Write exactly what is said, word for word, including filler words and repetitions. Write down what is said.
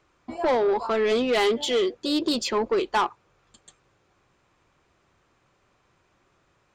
货物和人员至低地球轨道。